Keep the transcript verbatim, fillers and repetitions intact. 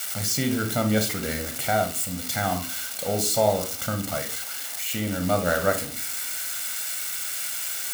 I seen her come yesterday in a cab from the town to Old Saul at the turnpike. She and her mother, I reckon.